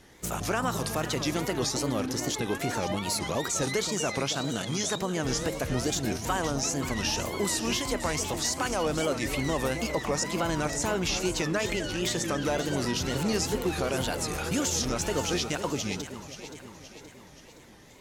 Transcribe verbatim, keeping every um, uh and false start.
W ramach otwarcia dziewiątego sezonu artystycznego Filharmonii Suwałk serdecznie zapraszam na niezapomniany spektakl muzyczny Violence Symphony Show. Usłyszycie Państwo wspaniałe melodie filmowe i oklaskiwane na całym świecie najpiękniejsze standardy muzyczne w niezwykłych aranżacjach. Już trzynastego września o godzinie